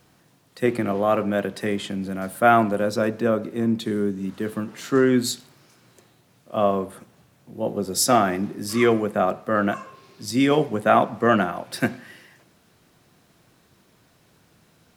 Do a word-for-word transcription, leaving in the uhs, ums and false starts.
taken a lot of meditations, and I found that as I dug into the different truths of what was assigned, zeal without burnout, zeal without burnout,